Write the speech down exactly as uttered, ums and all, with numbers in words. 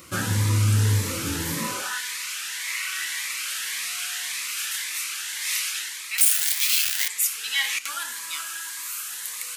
Essa aqui, mas esse furinho é joaninha.